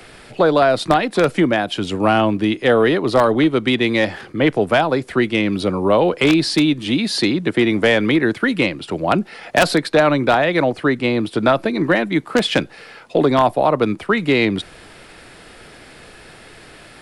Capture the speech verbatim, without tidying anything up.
Play last night, a few matches around the area. It was Arweeva beating uh, Maple Valley three games in a row. A C G C defeating Van Meter three games to one. Essex downing Diagonal three games to nothing. And Grandview Christian holding off Audubon three games